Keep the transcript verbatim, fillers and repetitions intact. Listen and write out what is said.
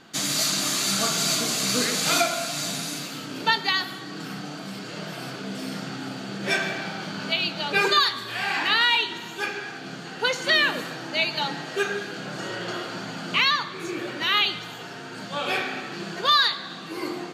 Come on, Def. There you go. Come on. Nice. Push through. There you go. Out. Nice. Come on.